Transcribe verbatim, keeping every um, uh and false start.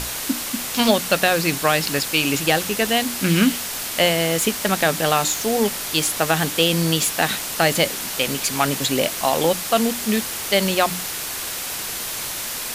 mutta täysin priceless fiilis jälkikäteen. Mm-hmm. Sitten mä käyn pelaa sulkkista, vähän tennistä, tai se tenniksi mä oon niin kuin silleen aloittanut nytten ja